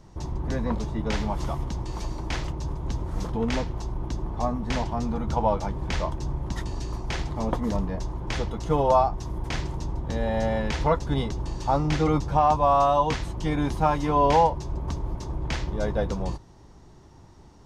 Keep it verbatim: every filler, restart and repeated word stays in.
プレゼントしていただきました。どんな感じのハンドルカバーが入ってるか楽しみなんで、ちょっと今日は、えー、トラックにハンドルカバーをつける作業をやりたいと思う。